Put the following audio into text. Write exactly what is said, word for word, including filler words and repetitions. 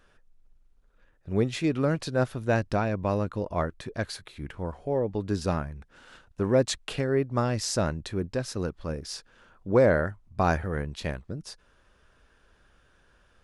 And when she had learnt enough of that diabolical art to execute her horrible design, the wretch carried my son to a desolate place, where, by her enchantments,